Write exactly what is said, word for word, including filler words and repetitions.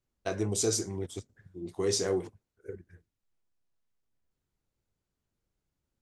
لا دي المسلسل من المسلسلات الكويسه قوي.